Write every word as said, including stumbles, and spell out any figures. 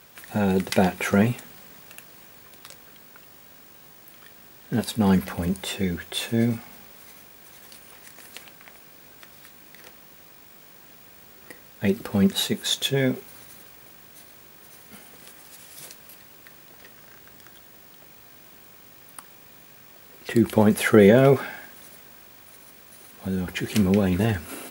uh, the battery. That's nine point two two. eight point six two. two point three oh. Well, I'll chuck him away now.